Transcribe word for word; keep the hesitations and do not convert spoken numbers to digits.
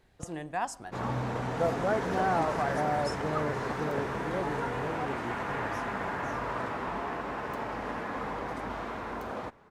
It's an investment. But right now, uh, the, the, the